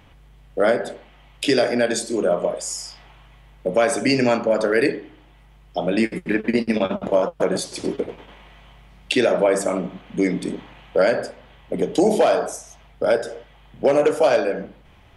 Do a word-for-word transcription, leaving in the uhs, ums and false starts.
right? Killer in the studio voice. The voice the Beenie Man part already. I'm going to leave the Beenie Man part of the studio. Killer voice and do him thing, right? I get two files, right? One of the file them,